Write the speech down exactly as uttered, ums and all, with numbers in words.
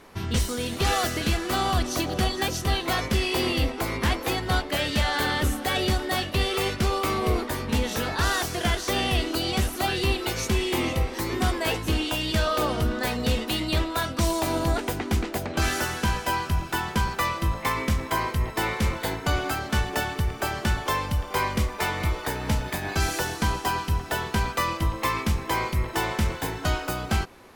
И плывет веночек вдоль ночной воды. Одиноко я стою на берегу, вижу отражение своей мечты, но найти ее на небе не могу.